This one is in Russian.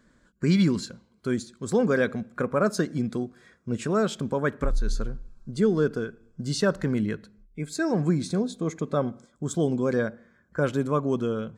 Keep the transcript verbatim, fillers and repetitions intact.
появился. То есть, условно говоря, корпорация Intel начала штамповать процессоры, делала это десятками лет. И в целом выяснилось то, что там, условно говоря, каждые два года